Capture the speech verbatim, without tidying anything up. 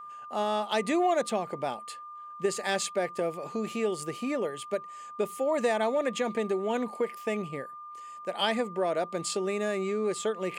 Uh, I do want to talk about this aspect of who heals the healers, but before that, I want to jump into one quick thing here that I have brought up, and Selena, you certainly